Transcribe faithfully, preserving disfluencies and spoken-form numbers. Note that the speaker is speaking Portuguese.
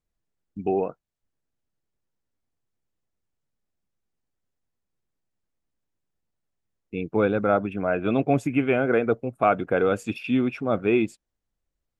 Boa. Sim, pô, ele é brabo demais. Eu não consegui ver Angra ainda com o Fábio, cara. Eu assisti a última vez.